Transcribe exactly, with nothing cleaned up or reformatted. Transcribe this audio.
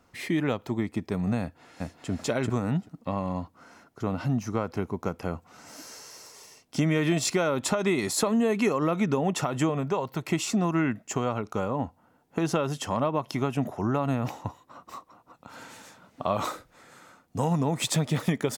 휴일을 앞두고 있기 때문에 좀 짧은 어, 그런 한 주가 될 것 같아요. 김예준 씨가 차디 썸녀에게 연락이 너무 자주 오는데 어떻게 신호를 줘야 할까요? 회사에서 전화 받기가 좀 곤란해요. 아, 너무 너무 귀찮게 하니까